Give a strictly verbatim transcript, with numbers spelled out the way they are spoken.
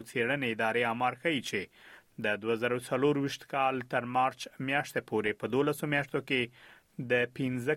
څېړنې ادارې آمار ښیي چې د دوه زره څلور ویشت کال تر مارچ میاشتې پورې په دولسو میاشتو کې د پنځه